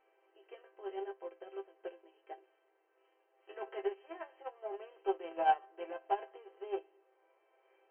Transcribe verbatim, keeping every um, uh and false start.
¿Y qué me podrían aportar los actores mexicanos? Lo que decía hace un momento de la, de la parte de